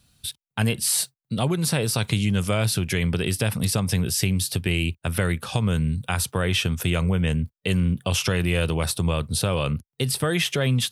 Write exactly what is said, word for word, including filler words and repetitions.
And it's, I wouldn't say it's like a universal dream, but it is definitely something that seems to be a very common aspiration for young women in Australia, the Western world, and so on. It's very strange